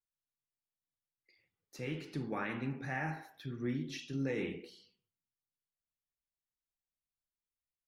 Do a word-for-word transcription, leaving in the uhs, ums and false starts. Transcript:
Take the winding path to reach the lake.